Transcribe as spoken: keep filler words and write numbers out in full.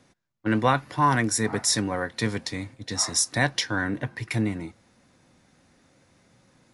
When a black pawn exhibits similar activity, it is instead termed a pickaninny.